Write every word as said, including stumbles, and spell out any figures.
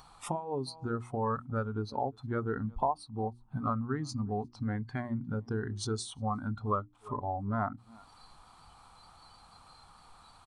follows, therefore, that it is altogether impossible and unreasonable to maintain that there exists one intellect for all men.